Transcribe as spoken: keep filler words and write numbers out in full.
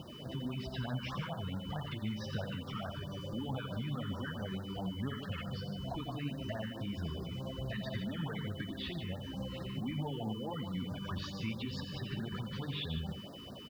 Don't waste time traveling or getting stuck in traffic. We'll have Viewer Rent ready on your terms, quickly and easily. And to commemorate your big achievement, we will award you a prestigious certificate of completion